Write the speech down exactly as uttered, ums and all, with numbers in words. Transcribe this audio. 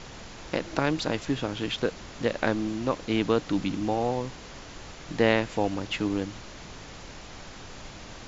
At times I feel frustrated that I'm not able to be more there for my children.